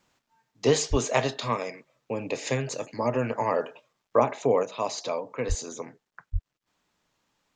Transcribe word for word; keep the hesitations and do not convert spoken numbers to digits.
This was at a time when defense of modern art brought forth hostile criticism.